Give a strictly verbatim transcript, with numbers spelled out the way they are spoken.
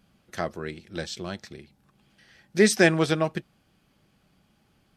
recovery less likely. This then was an opportunity